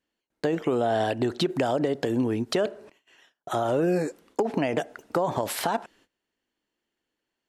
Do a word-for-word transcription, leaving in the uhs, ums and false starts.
tức là được giúp đỡ để tự nguyện chết. Ở Úc này đó có hợp pháp